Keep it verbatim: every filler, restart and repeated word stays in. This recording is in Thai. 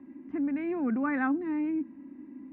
ฉันไม่ได้อยู่ด้วยแล้วไง